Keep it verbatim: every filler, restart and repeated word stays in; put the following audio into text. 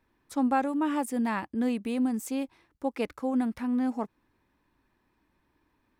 सम्बारू माहाजोना नै बे मोनसे पॅकेटखौ नोंथांनो हर.